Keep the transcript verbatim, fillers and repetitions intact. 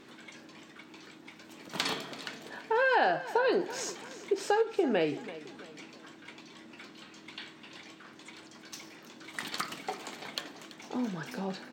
Ah, thanks. You're soaking me. Oh my God.